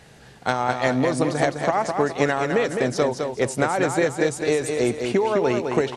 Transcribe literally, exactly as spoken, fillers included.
Uh, and Muslims have prospered in our midst. And so it's not as if this is a purely Christian